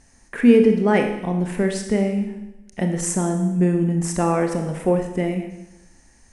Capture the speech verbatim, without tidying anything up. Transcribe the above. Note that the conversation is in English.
created light on the first day, and the sun, moon, and stars on the fourth day,